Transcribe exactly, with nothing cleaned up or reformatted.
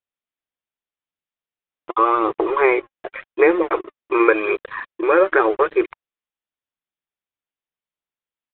Ờ, cũng hay. Nếu mà mình mới bắt đầu á thì